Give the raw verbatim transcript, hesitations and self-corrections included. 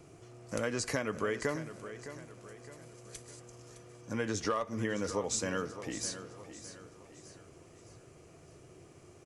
And I just kind of break them. And I just drop them here in this little center piece.